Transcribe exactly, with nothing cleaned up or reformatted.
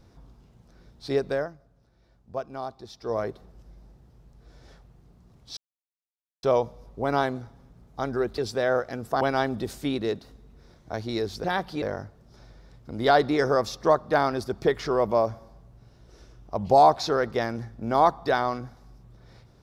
See it there? But not destroyed. So when I'm under it is there, and when I'm defeated, uh, he is there. And the idea here of struck down is the picture of a, a boxer again, knocked down.